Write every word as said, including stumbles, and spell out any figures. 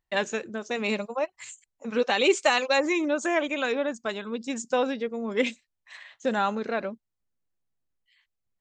Ya sé, no sé, me dijeron, ¿cómo era? Brutalista, algo así, no sé, alguien lo dijo en español muy chistoso y yo como que sonaba muy raro.